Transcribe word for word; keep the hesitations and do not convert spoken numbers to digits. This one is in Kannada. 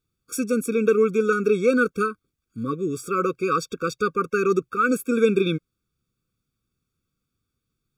ಆಕ್ಸಿಜನ್ ಸಿಲಿಂಡರ್ ಉಳ್ದಿಲ್ಲ ಅಂದ್ರೆ ಏನರ್ಥ? ಮಗು ಉಸಿರಾಡೋಕೆ ಅಷ್ಟು ಕಷ್ಟ ಪಡ್ತಾ ಇರೋದು ಕಾಣಿಸ್ತಿಲ್ವೇನ್ರಿ ನಿಮ್?